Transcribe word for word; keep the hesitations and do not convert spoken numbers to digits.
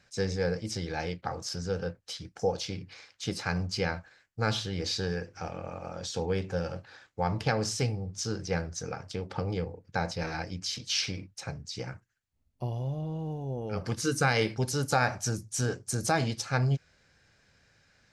这些一直以来保持着的体魄去去参加。那时也是呃所谓的玩票性质这样子啦，就朋友大家一起去参加。呃，哦，不自在，不自在，只只只在于参与。